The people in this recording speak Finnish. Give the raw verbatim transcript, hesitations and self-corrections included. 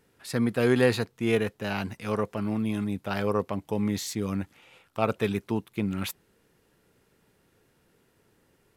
Se, mitä yleensä tiedetään Euroopan unionin tai Euroopan komission kartellitutkinnasta,